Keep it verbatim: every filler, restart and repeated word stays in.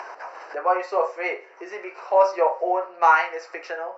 Then why are you so afraid? Is it because your own mind is fictional?